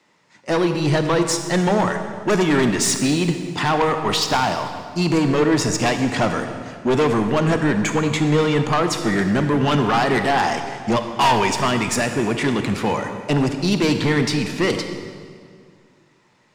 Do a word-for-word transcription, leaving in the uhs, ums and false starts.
L E D headlights, and more. Whether you're into speed, power, or style, eBay Motors has got you covered. With over one hundred twenty-two million parts for your number one ride or die, you'll always find exactly what you're looking for. And with eBay Guaranteed Fit,